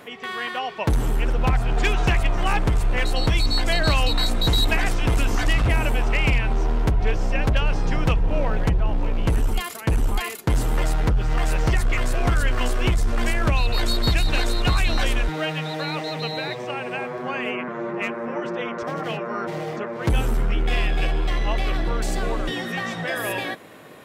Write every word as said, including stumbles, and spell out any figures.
Ethan Randolfo into the box with two seconds left, and Malik Sparrow smashes the stick out of his hands to send us to the fourth. Randolfo immediately trying to tie it for the, the second quarter, and Malik Sparrow just annihilated Brendan Krause on the backside of that play and forced a turnover to bring us to the end of the first quarter. Malik Sparrow